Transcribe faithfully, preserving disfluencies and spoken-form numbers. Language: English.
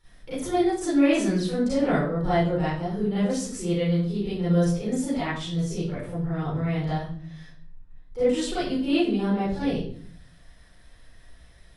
It's minutes and raisins from dinner, replied Rebecca, who never succeeded in keeping the most innocent action a secret from her Aunt Miranda. They're just what you gave me on my plate.